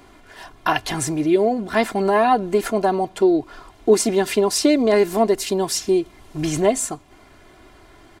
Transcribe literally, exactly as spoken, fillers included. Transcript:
à quinze millions. Bref, on a des fondamentaux aussi bien financiers, mais avant d'être financiers, business.